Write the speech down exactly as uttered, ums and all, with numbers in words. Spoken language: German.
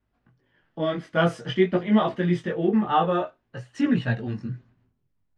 Und das steht noch immer auf der Liste oben, aber ziemlich weit unten.